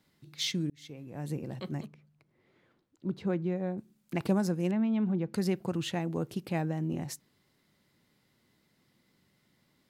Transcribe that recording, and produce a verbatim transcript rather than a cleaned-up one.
sűrűsége az életnek. Úgyhogy nekem az a véleményem, hogy a középkorúságból ki kell venni ezt